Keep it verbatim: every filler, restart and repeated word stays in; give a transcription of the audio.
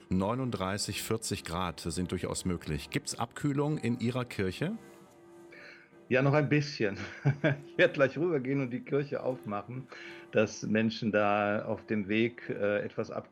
neununddreißig, vierzig Grad sind durchaus möglich. Gibt es Abkühlung in Ihrer Kirche? Ja, noch ein bisschen. Ich werde gleich rübergehen und die Kirche aufmachen, dass Menschen da auf dem Weg äh, etwas abkühlen